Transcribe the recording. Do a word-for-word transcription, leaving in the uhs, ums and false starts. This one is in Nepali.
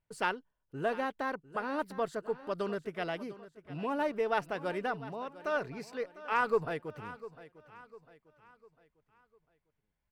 साल लगातार पाँच वर्षको पदोन्नतिका लागि मलाई बेवास्ता गरिँदा म त रिसले आगो भएको थिएँ।